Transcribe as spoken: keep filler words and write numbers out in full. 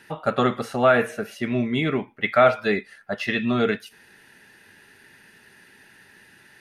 который посылается всему миру при каждой очередной ратификации.